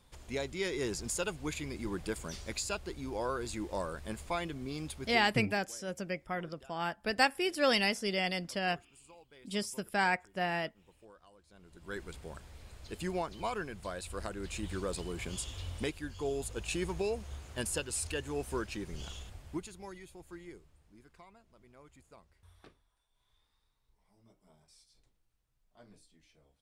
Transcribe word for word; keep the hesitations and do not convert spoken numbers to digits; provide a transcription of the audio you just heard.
The idea is, instead of wishing that you were different, accept that you are as you are and find a means within. Yeah, I think that's that's a big part of the plot. But that feeds really nicely, Dan, into just the fact that before Alexander the Great was born. If you want modern advice for how to achieve your resolutions, make your goals achievable and set a schedule for achieving them. Which is more useful for you? Leave a comment, let me know what you think. Home at last. I missed you, Shelves.